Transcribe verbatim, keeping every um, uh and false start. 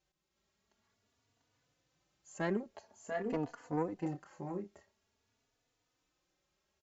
салют салют пинк флойд